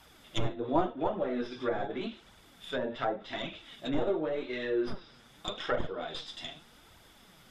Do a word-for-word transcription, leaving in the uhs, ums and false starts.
And the one, one way is the gravity-fed type tank, and the other way is a pressurized tank.